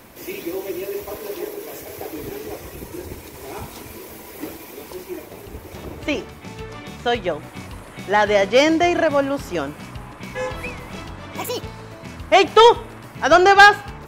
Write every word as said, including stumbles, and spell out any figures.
Sí, yo venía de parte de pasar caminando. Sí, soy yo, la de Allende y Revolución. ¡Sí! ¡Hey, tú! ¿A dónde vas?